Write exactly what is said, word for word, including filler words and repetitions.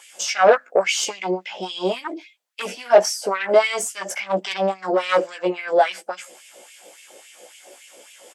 sharp or shooting pain. If you have soreness that's kind of getting in the way of living your life